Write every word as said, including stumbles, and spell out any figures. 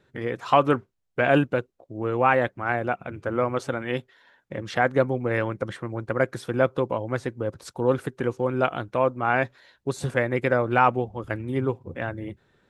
إيه، حاضر بقلبك ووعيك معاه. لا انت اللي هو مثلا ايه، إيه، مش قاعد جنبه م- وانت مش وانت مركز في اللابتوب او ماسك ب- بتسكرول في التليفون. لا انت اقعد معاه، بص في عينيه كده ولعبه وغني له يعني.